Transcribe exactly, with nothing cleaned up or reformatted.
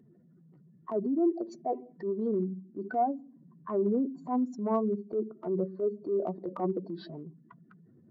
I didn't expect to win because I made some small mistake on the first day of the competition.